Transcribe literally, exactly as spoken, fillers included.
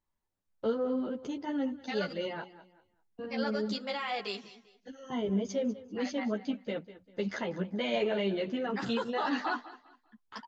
เออที่น่ารังเกีงั้นเรายจเลยอ่ะเอองั้นเราก็กินไม่ได้อะดิใช่ไม่ใช่ไม่ใช่ใช่ใช่ มดที่แบบเป็นไข่มดแดงอะไรอย่างเงี้ยที่เรากินนะ